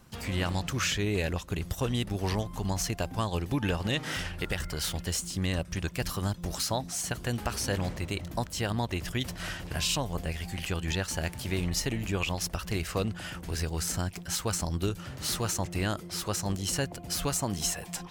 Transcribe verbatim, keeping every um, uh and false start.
Particulièrement touchés, alors que les premiers bourgeons commençaient à poindre le bout de leur nez. Les pertes sont estimées à plus de quatre-vingts pour cent. Certaines parcelles ont été entièrement détruites. La Chambre d'agriculture du Gers a activé une cellule d'urgence par téléphone au zéro cinq soixante-deux soixante et un soixante-dix-sept soixante-dix-sept.